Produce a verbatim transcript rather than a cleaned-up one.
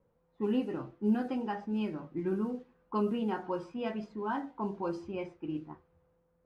Su libro "No tengas miedo, Lulú" combina poesía visual con poesía escrita.